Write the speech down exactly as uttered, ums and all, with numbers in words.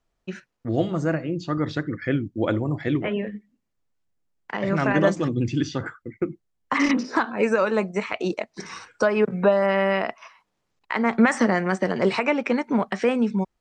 وهم زارعين شجر شكله حلو والوانه حلوه. ايوه، ايوه احنا عندنا فعلا. اصلا بنشيل الشجر. عايزه اقول لك دي حقيقه. طيب، آه، انا مثلا مثلا الحاجه اللي كانت موقفاني في